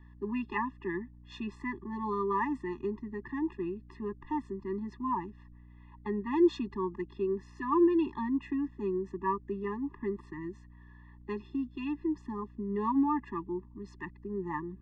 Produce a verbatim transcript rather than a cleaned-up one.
The week after, she sent little Eliza into the country to a peasant and his wife, and then she told the king so many untrue things about the young princes that he gave himself no more trouble respecting them.